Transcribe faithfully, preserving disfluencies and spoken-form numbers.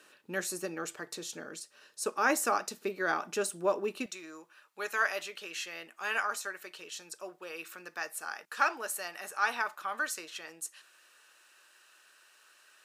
nurses and nurse practitioners. So I sought to figure out just what we could do with our education and our certifications away from the bedside. Come listen as I have conversations